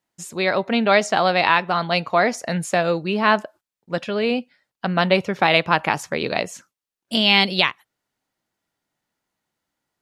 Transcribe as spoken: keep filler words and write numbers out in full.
We are opening doors to Elevate Ag, the online course. And so we have literally a Monday through Friday podcast for you guys. And yeah,